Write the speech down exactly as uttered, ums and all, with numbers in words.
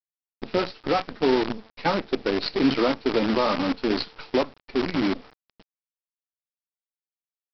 The first graphical character-based interactive environment is Club Caribe.